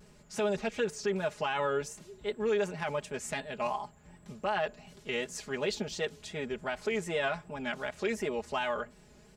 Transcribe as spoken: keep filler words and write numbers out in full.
So in the Tetrastigma flowers, it really doesn't have much of a scent at all. But its relationship to the Rafflesia, when that Rafflesia will flower,